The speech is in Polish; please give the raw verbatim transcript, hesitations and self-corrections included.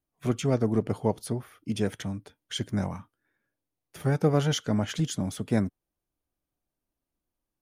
Wróciła do grupy chłopców i dziewcząt, krzyknęła: — Twoja towarzyszka ma śliczną sukienkę.